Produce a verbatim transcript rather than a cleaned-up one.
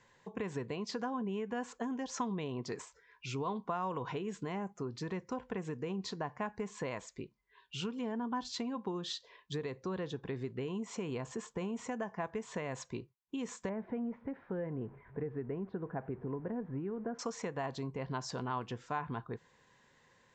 O presidente da Unidas, Anderson Mendes. João Paulo Reis Neto, diretor-presidente da CAPESESP. Juliana Martinho Busch, diretora de Previdência e Assistência da CAPESESP. E Stephen Stefani, presidente do capítulo Brasil da Sociedade Internacional de Fármaco